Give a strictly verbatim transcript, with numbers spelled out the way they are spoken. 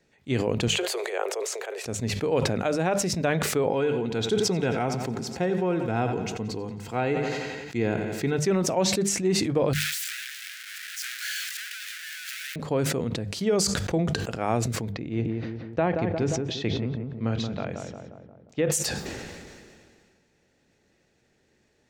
Ihre Unterstützung her, ansonsten kann ich das nicht beurteilen. Also herzlichen Dank für eure Unterstützung. Der Rasenfunk ist Paywall, Werbe- und Sponsoren frei. Wir finanzieren uns ausschließlich über eure Käufe unter kiosk punkt rasenfunk punkt de. Da gibt es schicken Merchandise. Jetzt